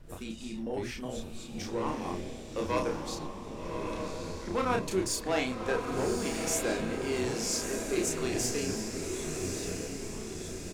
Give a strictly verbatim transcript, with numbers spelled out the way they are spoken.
the emotional drama of others. He went on to explain that loneliness then is basically a state of